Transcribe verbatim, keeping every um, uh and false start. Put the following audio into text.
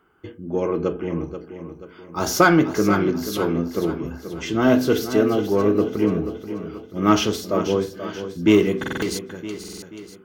города Плимут. А сами канализационные трубы начинаются в стенах города Плимут. У нас с тобой берег.